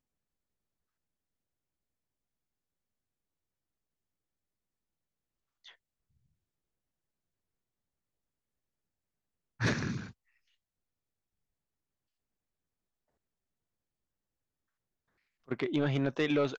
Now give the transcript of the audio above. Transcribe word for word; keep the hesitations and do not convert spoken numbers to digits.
Porque imagínate los,